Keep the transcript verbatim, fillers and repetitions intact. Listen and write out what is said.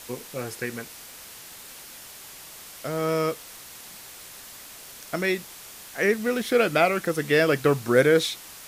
uh, statement? Uh, I mean, it really shouldn't matter because again, like they're British.